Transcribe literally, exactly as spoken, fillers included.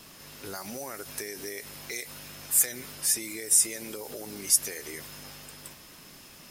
La muerte de He Zhen sigue siendo un misterio.